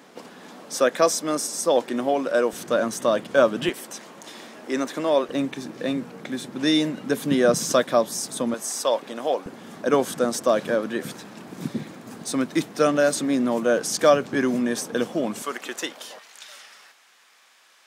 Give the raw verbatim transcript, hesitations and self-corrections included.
Sarkasmens sakinnehåll är ofta en stark överdrift. I nationalencyklopedin definieras sarkasm som ett sakinnehåll, är det ofta en stark överdrift. Som ett yttrande som innehåller skarp, ironisk eller hånfull kritik.